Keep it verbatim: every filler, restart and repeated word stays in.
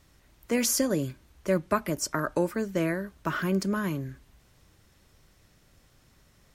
They're silly. Their buckets are over there behind mine.